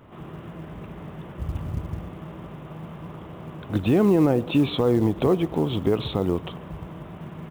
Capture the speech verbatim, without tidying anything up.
Где мне найти свою методику в Сберсалют?